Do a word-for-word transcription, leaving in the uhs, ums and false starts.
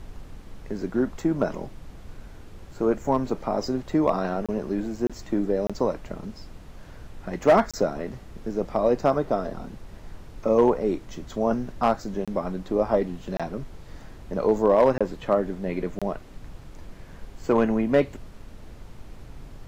is a group two metal, so it forms a positive two ion when it loses its two valence electrons. Hydroxide is a polyatomic ion, O H. It's one oxygen bonded to a hydrogen atom, and overall it has a charge of negative one. So when we make